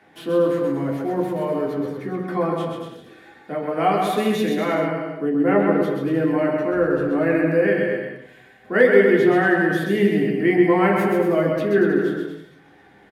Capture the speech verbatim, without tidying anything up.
served for my forefathers with pure conscience, that without ceasing I have remembrance of thee in my prayers night and day, greatly desiring to see thee, being mindful of thy tears,